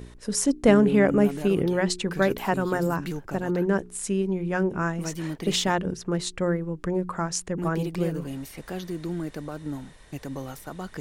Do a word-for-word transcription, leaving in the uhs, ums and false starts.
So sit down here at my feet and rest your bright head on my lap, that I may not see in your young eyes the shadows my story will bring across their bonny blue.